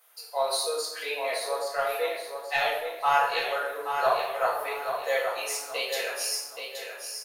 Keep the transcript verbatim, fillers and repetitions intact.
Also, screen network traffic and are able to block traffic that is dangerous. dangerous.